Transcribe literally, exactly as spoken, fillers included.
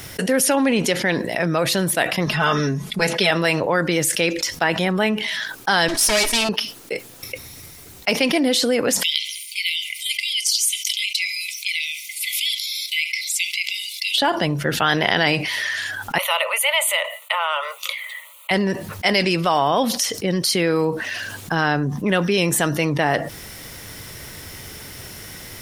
There's so many different emotions that can come with gambling or be escaped by gambling. Um, so I think, I think initially it was, you know, it's just something I do, you know, for fun. Like some people go shopping for fun, and I, I thought it was innocent. Um, and and it evolved into, um, you know, being something that